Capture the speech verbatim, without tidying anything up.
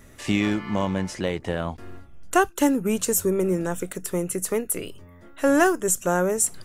Few moments later. Top ten Richest Women in Africa twenty twenty. Hello Displowers,